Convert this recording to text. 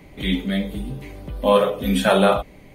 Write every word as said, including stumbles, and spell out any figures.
treatment की और इंशाल्लाह